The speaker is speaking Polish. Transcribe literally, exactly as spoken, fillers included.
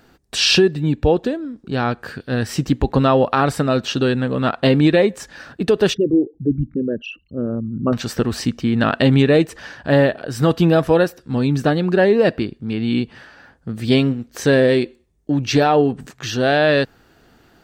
Trzy dni po tym, jak City pokonało Arsenal trzy do jednego na Emirates i to też nie był wybitny mecz Manchesteru City na Emirates. Z Nottingham Forest moim zdaniem grali lepiej. Mieli więcej udziału w grze.